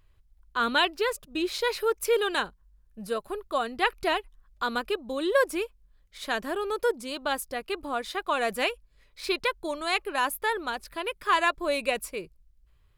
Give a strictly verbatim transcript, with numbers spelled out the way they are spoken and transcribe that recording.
আমার জাস্ট বিশ্বাস হচ্ছিল না যখন কন্ডাক্টর আমাকে বলল যে সাধারণত যে বাসটাকে ভরসা করা যায় সেটা কোনও এক রাস্তার মাঝখানে খারাপ হয়ে গেছে!